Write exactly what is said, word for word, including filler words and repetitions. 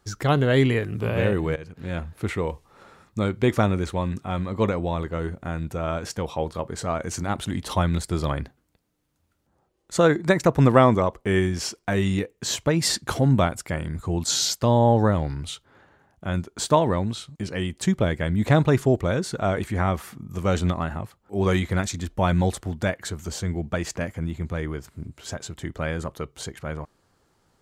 It's kind of alien, but very weird. Yeah, for sure. No, big fan of this one. Um, I got it a while ago, and uh, it still holds up. It's uh, it's an absolutely timeless design. So next up on the roundup is a space combat game called Star Realms. And Star Realms is a two-player game. You can play four players uh, if you have the version that I have. Although you can actually just buy multiple decks of the single base deck, and you can play with sets of two players up to six players.